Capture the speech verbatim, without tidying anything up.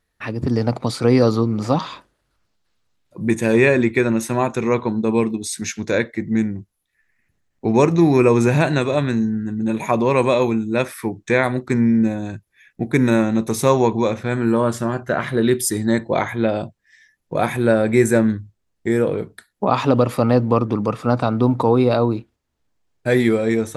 الحاجات اللي هناك مصرية أظن، صح؟ بيتهيألي كده، انا سمعت الرقم ده برضو بس مش متأكد منه. وبرضو لو زهقنا بقى من من الحضارة بقى واللف وبتاع، ممكن ممكن نتسوق بقى، فاهم؟ اللي هو سمعت احلى لبس هناك واحلى واحلى جزم. ايه رأيك؟ وأحلى برفانات برضو، البرفانات عندهم قوية قوي. ايوه ايوه.